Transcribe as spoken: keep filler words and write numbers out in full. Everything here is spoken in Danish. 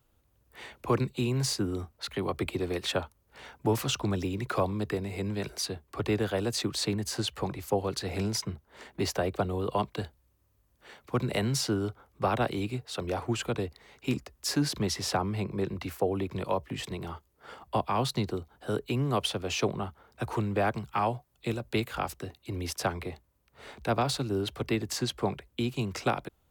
På den ene side, skriver Birgitte Welcher, hvorfor skulle Malene komme med denne henvendelse på dette relativt sene tidspunkt i forhold til hændelsen, hvis der ikke var noget om det? På den anden side var der ikke, som jeg husker det, helt tidsmæssig sammenhæng mellem de foreliggende oplysninger, og afsnittet havde ingen observationer, der kunne hverken af- eller bekræfte en mistanke. Der var således på dette tidspunkt ikke en klar